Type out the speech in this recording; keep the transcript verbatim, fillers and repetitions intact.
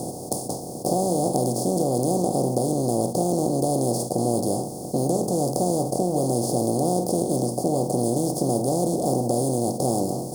Kaya alichinja wanyama arobaini na watano ndani ya siku moja. Ndoto ya Kaya kubwa maishani mwake ilikuwa kumiliki magari arobaini na tano.